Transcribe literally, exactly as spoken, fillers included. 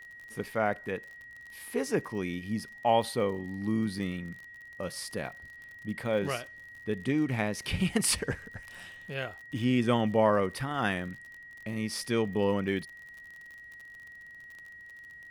the fact that physically he's also losing a step because right. the dude has cancer. Yeah. He's on borrowed time and he's still blowing dudes.